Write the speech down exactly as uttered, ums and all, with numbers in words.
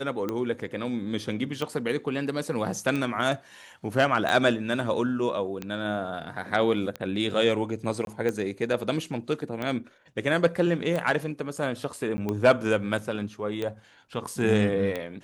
انا بقوله لك، لكن هم مش هنجيب الشخص البعيد الكليا ده مثلا وهستنى معاه وفاهم على امل ان انا هقول له او ان انا هحاول اخليه يغير وجهة نظره في حاجه زي كده، فده مش منطقي تمام. لكن انا بتكلم ايه، عارف انت مثلا الشخص المذبذب مثلا شويه، شخص امم